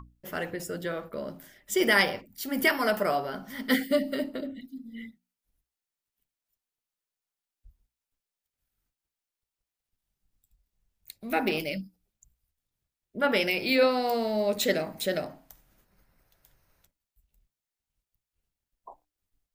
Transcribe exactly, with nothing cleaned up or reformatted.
fare questo gioco. Sì, dai, ci mettiamo alla prova. Va bene, va bene, io ce l'ho, ce l'ho.